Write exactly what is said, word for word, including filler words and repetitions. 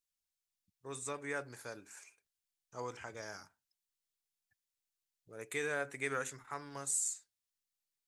رز ابيض مفلفل اول حاجه يعني. بعد كده تجيب عيش محمص،